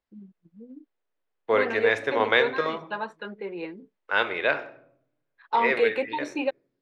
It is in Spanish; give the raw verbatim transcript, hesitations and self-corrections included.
Ujú. Porque Bueno, en yo creo este que mi zona momento está bastante bien. ah, mira, eh, muy Aunque, ¿qué tal bien. si